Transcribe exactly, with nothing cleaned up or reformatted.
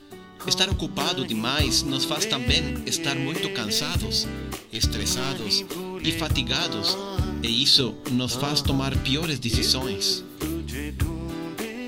Estar ocupado demais nos faz também estar muito cansados, estressados e fatigados, e isso nos faz tomar piores decisões.